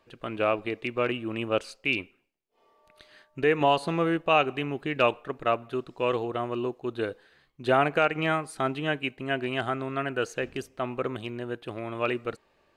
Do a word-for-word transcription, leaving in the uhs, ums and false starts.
पंजाब खेतीबाड़ी यूनीवर्सिटी दे मौसम विभाग की मुखी डॉक्टर प्रभजोत कौर होरां वल्लों कुछ जानकारियां सांझियां कीतियां गईयां हन। उन्होंने दस्सिया कि सितंबर महीने विच होण वाली